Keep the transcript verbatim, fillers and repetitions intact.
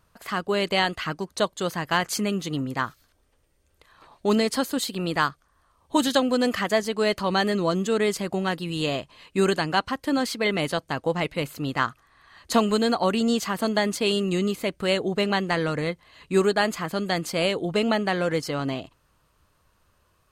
사고에 대한 다국적 조사가 진행 중입니다. 오늘 첫 소식입니다. 호주 정부는 가자지구에 더 많은 원조를 제공하기 위해 요르단과 파트너십을 맺었다고 발표했습니다. 정부는 어린이 자선단체인 유니세프에 오백만 달러를, 요르단 자선단체에 오백만 달러를 지원해